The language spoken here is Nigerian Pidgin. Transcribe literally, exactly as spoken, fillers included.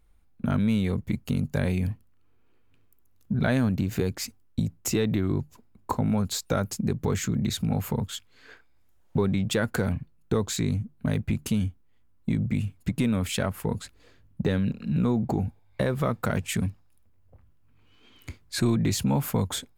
Na me your pikin tie you. Lion dey vex, e tear the rope, comot start dey pursue the small fox. But the jackal talk say, my pikin, you be pikin of sharp fox. Dem no go ever catch you. So the small fox